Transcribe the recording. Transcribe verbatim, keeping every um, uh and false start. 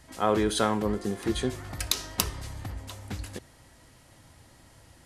audio sound on it in the future.